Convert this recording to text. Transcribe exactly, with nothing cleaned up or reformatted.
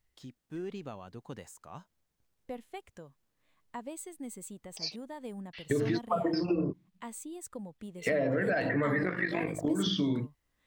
切符売り場はどこですか? Perfecto. A veces necesitas ayuda de una persona real. Así es como pides. É, é verdade. Uma vez eu fiz um curso